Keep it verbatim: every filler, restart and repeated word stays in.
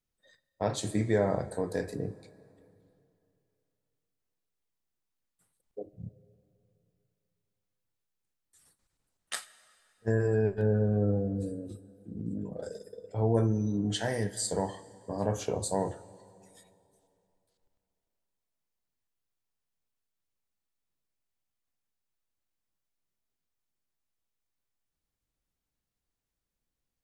ما عادش فيه بيع اكونتات هناك. آه، هو ال- مش عارف الصراحة، ما اعرفش الاسعار.